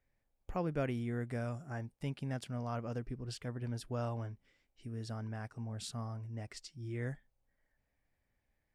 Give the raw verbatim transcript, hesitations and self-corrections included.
probably about a year ago. I'm thinking that's when a lot of other people discovered him as well, when he was on Macklemore's song Next Year.